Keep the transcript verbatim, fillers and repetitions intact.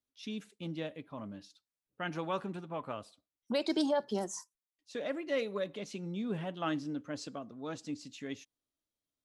Chief India Economist. Pranjal, welcome to the podcast. Great to be here, Piers. So every day we're getting new headlines in the press about the worsening situation